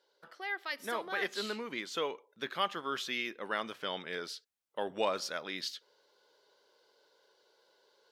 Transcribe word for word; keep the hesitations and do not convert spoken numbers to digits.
clarified so no, much. No, but it's in the movie. So the controversy around the film is, or was at least,